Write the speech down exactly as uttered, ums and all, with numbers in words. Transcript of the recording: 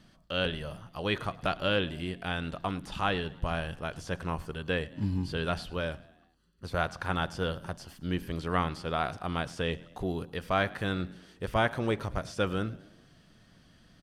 earlier. I wake up that early and I'm tired by like the second half of the day. Mm-hmm. So that's where that's where I had to kind of had to had to move things around. So that I might say, cool, if I can if I can wake up at seven,